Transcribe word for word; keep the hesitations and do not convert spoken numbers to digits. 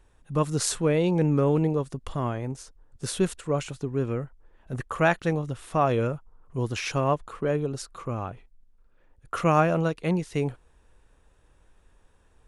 Above the swaying and moaning of the pines, the swift rush of the river, and the crackling of the fire rose a sharp, querulous cry, a cry unlike anything